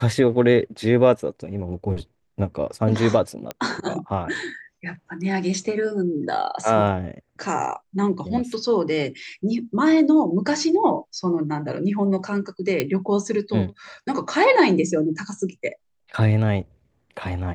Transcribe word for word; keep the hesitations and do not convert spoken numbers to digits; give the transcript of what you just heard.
昔はこれじゅうバーツだったの今もうごじゅうなんかうさんじゅうバーツになってるとか、はい。やっぱ値上げしてるんだ。そっはい。か。なんかほんと出ます。そうで、に、前の昔の、そのなんだろう、日本の感覚で旅行すると、うん。なんか買えないんですよね、高すぎて。買えない。買えない。